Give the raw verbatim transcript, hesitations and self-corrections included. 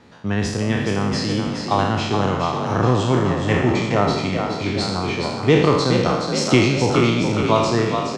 Ministryně financí Alena Schillerová rozhodně nepočítá s tím, že by se navýšila dvě procenta, stěží pokryjí inflaci